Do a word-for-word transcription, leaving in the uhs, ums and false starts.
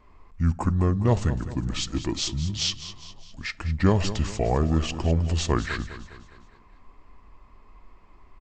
You could know nothing of the Miss Ibbersons, which can justify this conversation.